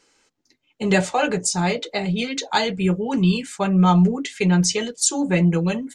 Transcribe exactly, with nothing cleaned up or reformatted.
In der Folgezeit erhielt al-Biruni von Mahmud finanzielle Zuwendungen